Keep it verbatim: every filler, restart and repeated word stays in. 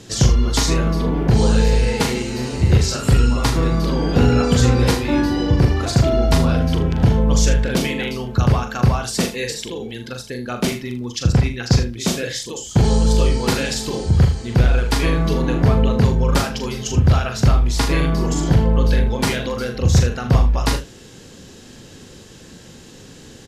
Eso no es cierto, güey. Ese afirmamiento, el rap sigue vivo, nunca estuvo muerto. No se termina y nunca va a acabarse esto. Mientras tenga vida y muchas líneas en mis textos. No estoy molesto, ni me arrepiento de cuando ando borracho e insultar hasta mis templos. No tengo miedo, retrocedan, van pa'